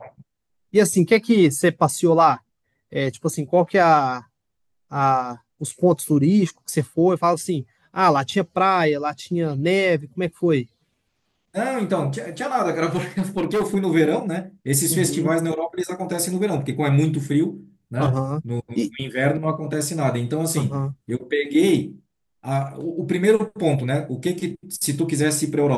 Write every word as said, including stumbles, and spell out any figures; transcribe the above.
E assim, o que é que você passeou lá? É, tipo assim, qual que é a, a, os pontos turísticos que você foi? Fala assim, ah, lá tinha praia, lá tinha neve, como é que foi? Não, então, tinha, tinha nada, cara, porque porque eu fui no verão, né? Esses Uhum, festivais na Europa, eles acontecem no verão, porque como é muito frio, né? aham, No, no e, inverno não acontece nada. Então, assim, aham, eu peguei a- o, o primeiro ponto, né? O que que, se tu quisesse ir para a Europa?